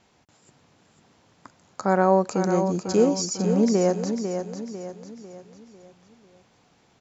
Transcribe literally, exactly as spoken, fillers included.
караоке для детей с семи лет